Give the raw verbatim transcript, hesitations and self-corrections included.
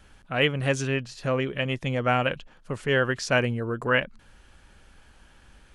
I even hesitated to tell you anything about it, for fear of exciting your regret.